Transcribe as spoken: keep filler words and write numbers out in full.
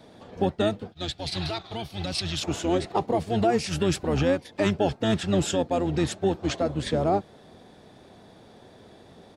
Portanto, nós possamos aprofundar essas discussões, aprofundar esses dois projetos. É importante não só para o desporto do estado do Ceará,